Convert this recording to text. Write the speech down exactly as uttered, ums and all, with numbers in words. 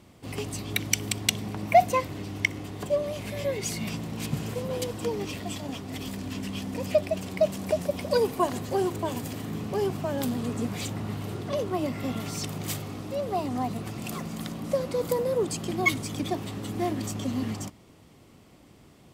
Катя, Катя, ты моя хорошая, ты моя девочка хорошая. Катя, Катя, Катя, Катя, ой, упала, ой, упала, ой, упала моя девочка. Ай, моя хорошая, ай, моя маленькая. Да, да, да, на ручки, на ручки, да, на ручки, на ручки.